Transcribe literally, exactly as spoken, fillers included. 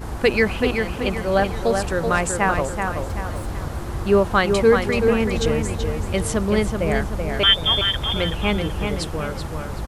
Put your hand your into the left holster of my saddle. You will find two or three bandages and some lint there. Come in handy for this work.